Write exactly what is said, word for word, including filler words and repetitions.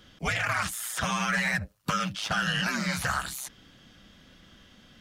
We're a sorry bunch of losers.